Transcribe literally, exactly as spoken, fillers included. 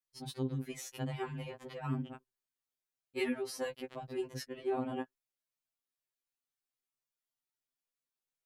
som stod och viskade hemligheter till andra. Är du då säker på att du inte skulle göra det?